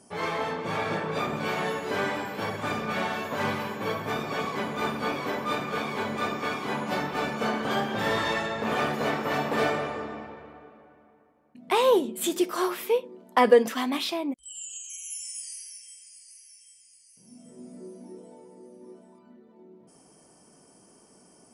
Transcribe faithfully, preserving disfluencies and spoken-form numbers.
Hey, si tu crois au fées, abonne-toi à ma chaîne.